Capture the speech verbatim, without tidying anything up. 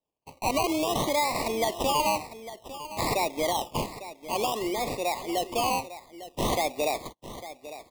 ألم نشرح لك صدرك. ألم نشرح لك صدرك.